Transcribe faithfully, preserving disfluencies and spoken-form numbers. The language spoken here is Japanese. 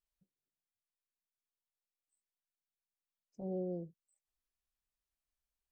おお。